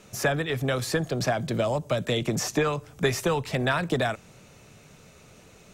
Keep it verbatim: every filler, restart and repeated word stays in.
Seven if no symptoms have developed, but they can still, they still cannot get out.